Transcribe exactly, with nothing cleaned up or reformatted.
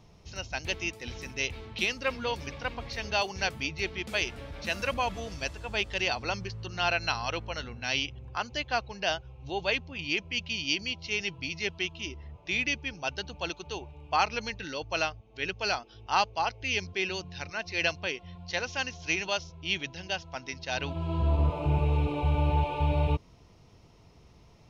సంగతి తెలిసిందే. కేంద్రంలో మిత్రపక్షంగా ఉన్న బీజేపీపై చంద్రబాబు మెతక వైఖరి అవలంబిస్తున్నారన్న ఆరోపణలున్నాయి. అంతేకాకుండా ఓవైపు ఏపీకి ఏమీ చేయని బీజేపీకి టీడీపీ మద్దతు పలుకుతూ పార్లమెంటు లోపల వెలుపల ఆ పార్టీ ఎంపీలు ధర్నా చేయడంపై చలసాని శ్రీనివాస్ ఈ విధంగా స్పందించారు.